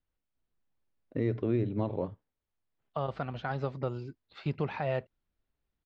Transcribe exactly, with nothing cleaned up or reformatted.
اي طويل مرة. اه، فانا مش عايز افضل فيه طول حياتي.